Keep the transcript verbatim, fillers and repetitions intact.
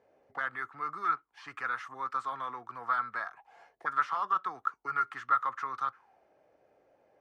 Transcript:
Pernyők mögül sikeres volt az analóg november. Kedves hallgatók, önök is bekapcsolhat.